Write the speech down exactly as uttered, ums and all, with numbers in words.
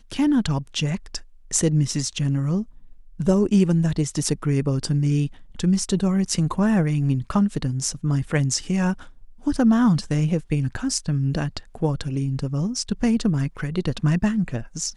"Cannot object," said Missus General, "though even that is disagreeable to me, to Mister Dorrit's inquiring in confidence of my friends here what amount they have been accustomed at quarterly intervals to pay to my credit at my banker's."